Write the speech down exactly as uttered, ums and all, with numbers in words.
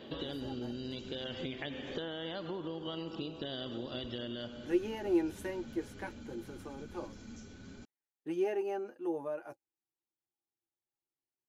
Regeringen sänker skatten för företag. Regeringen lovar att